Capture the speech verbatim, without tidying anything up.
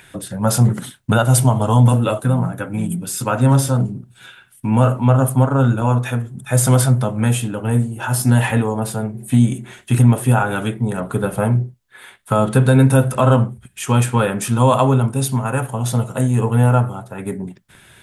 بس يعني مثلا بدأت أسمع مروان بابلو أو كده ما عجبنيش، بس بعديها مثلا مر- مرة في مرة اللي هو بتحب بتحس مثلا طب ماشي الأغنية دي حاسس إنها حلوة، مثلا في في كلمة فيها عجبتني أو كده فاهم. فبتبدأ إن أنت تقرب شوية شوية، مش اللي هو أول لما تسمع راب خلاص أنا أي أغنية راب هتعجبني.